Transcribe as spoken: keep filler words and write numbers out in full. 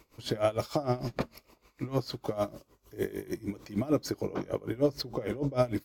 שההלכה לא עסוקה, היא מתאימה לפסיכולוגיה, אבל היא לא עסוקה, היא לא באה